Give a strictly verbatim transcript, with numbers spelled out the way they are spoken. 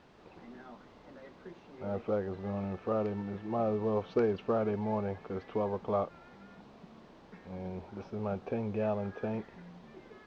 Matter of fact, it's going in Friday. Might as well say it's Friday morning because it's twelve o'clock. And this is my ten gallon tank.